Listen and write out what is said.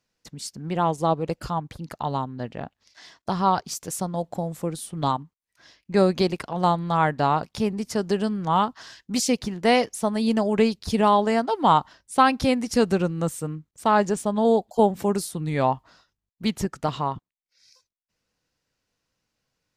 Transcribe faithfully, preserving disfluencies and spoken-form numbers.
gitmiştim. Biraz daha böyle kamping alanları, daha işte sana o konforu sunan, gölgelik alanlarda kendi çadırınla bir şekilde sana yine orayı kiralayan ama sen kendi çadırınlasın. Sadece sana o konforu sunuyor. Bir tık daha.